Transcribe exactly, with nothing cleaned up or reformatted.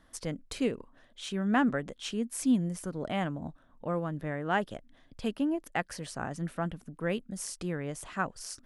instant, too, she remembered that she had seen this little animal, or one very like it, taking its exercise in front of the great mysterious house.